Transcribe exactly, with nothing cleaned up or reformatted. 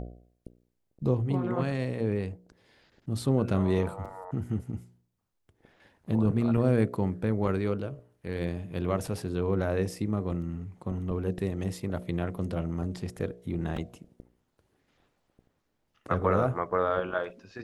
¿O no? dos mil nueve, no somos tan viejos. No. En Uy, dos mil vale. nueve con Pep Guardiola, eh, el Barça se llevó la décima con, con un doblete de Messi en la final contra el Manchester United. ¿Te Me acuerdo, acuerdas? me acuerdo de haberla visto. Sí,